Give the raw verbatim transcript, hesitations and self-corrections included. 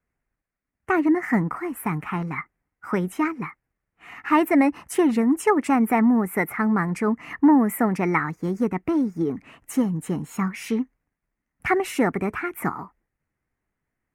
大人们很快散开了，回家了。孩子们却仍旧站在暮色苍茫中，目送着老爷爷的背影渐渐消失。他们舍不得他走。